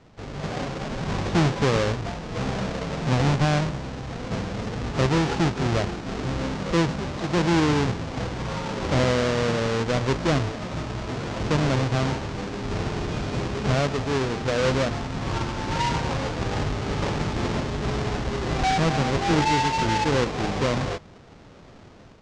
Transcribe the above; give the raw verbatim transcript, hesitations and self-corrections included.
谢谢马英他台北市主啊，这这个是呃两个酱，跟浓汤，然后就是调味料，它整个布就是属于这个组装。